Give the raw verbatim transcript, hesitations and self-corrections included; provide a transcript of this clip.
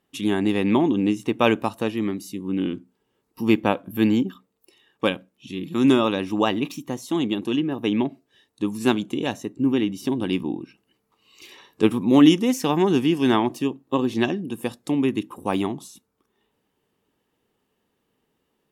il y a un événement, donc n'hésitez pas à le partager même si vous ne pouvez pas venir. Voilà, j'ai l'honneur, la joie, l'excitation et bientôt l'émerveillement de vous inviter à cette nouvelle édition dans les Vosges. Donc, bon, l'idée, c'est vraiment de vivre une aventure originale, de faire tomber des croyances,